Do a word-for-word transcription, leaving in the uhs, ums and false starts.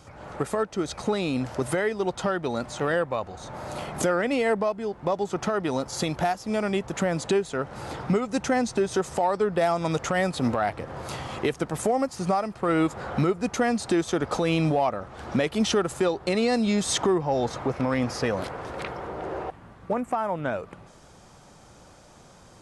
referred to as clean, with very little turbulence or air bubbles. If there are any air bubble, bubbles or turbulence seen passing underneath the transducer, move the transducer farther down on the transom bracket. If the performance does not improve, move the transducer to clean water, making sure to fill any unused screw holes with marine sealant. One final note.